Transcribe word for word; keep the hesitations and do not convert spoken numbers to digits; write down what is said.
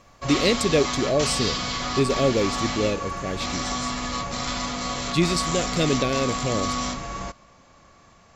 The antidote to all sin is always the blood of Christ Jesus. Jesus did not come and die on a cross